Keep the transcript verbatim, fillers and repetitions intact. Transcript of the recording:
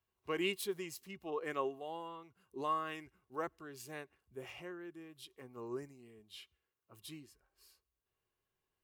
But each of these people in a long line represent the heritage and the lineage of Jesus.